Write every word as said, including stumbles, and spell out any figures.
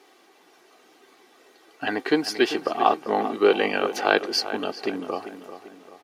Eine künstliche Beatmung über längere Zeit ist unabdingbar.